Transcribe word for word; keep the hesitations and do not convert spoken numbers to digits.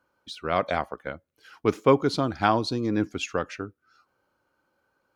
throughout Africa, with focus on housing and infrastructure,